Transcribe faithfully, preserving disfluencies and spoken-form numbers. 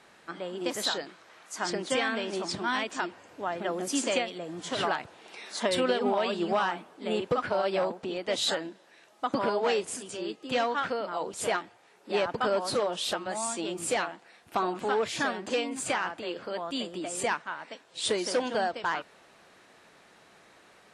你的神曾將你從埃及為奴之地領出來，除了我以外，你不可有別的神，不可為自己雕刻偶像，也不可做什麼形象，仿佛上天下地和地底下水中的百